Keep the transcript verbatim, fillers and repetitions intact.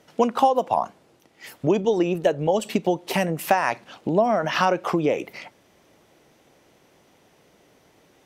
when called upon. We believe that most people can, in fact, learn how to create